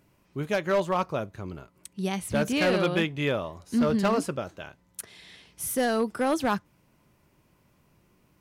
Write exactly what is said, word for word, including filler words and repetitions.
We've got Girls Rock Lab coming up. Yes, That's we do. That's kind of a big deal. So mm-hmm. tell us about that. So Girls Rock